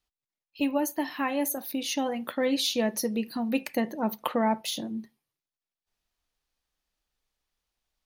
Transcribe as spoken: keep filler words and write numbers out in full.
He was the highest official in Croatia to be convicted of corruption.